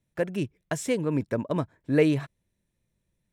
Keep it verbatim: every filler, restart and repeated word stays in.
ꯀꯠꯒꯤ ꯑꯁꯦꯡꯕ ꯃꯤꯇꯝ ꯑꯃ ꯂꯩ꯫